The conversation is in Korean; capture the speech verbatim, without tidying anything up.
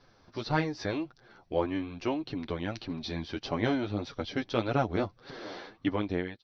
부 사 인승 원윤종, 김동현, 김진수, 정영유 선수가 출전을 하고요. 이번 대회